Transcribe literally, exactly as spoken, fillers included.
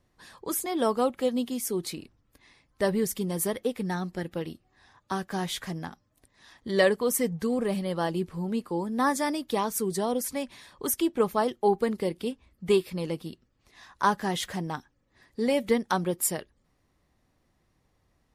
उसने log out करने की सोची। तभी उसकी नजर एक नाम पर पड़ी, आकाश खन्ना। लड़कों से दूर रहने वाली भूमि को ना जाने क्या सूझा और उसने उसकी प्रोफाइल ओपन करके देखने लगी। आकाश खन्ना, लिव्ड इन अमृतसर।